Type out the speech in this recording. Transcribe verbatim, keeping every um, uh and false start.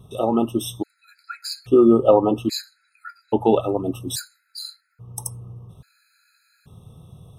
Elementary School, Superior Elementary School, local elementary school.